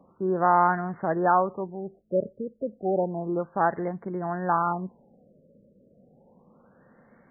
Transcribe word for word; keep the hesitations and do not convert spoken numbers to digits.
si va, non so, di autobus per tutto oppure è meglio farli anche lì online?